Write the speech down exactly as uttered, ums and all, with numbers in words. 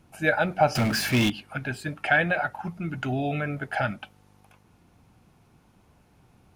sehr anpassungsfähig, und es sind keine akuten Bedrohungen bekannt.